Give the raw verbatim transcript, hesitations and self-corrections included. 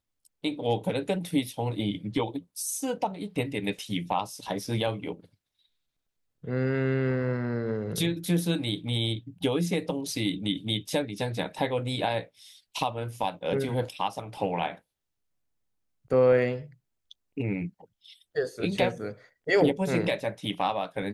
因我可能更推崇以有适当一点点的体罚是还是要有的。就嗯就是你你有一些东西，你你像你这样讲太过溺爱，他们反而就会嗯，爬上头来。对，嗯，确实应该确实，因为也不是应该我嗯讲体罚吧，可能